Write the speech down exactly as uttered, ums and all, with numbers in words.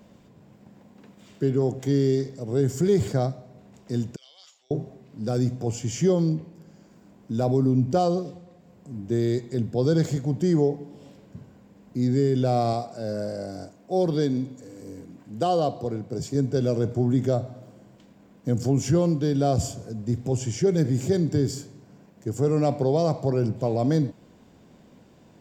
pero que refleja el trabajo, la disposición, la voluntad del Poder Ejecutivo y de la eh, orden eh, dada por el presidente de la República en función de las disposiciones vigentes que fueron aprobadas por el Parlamento.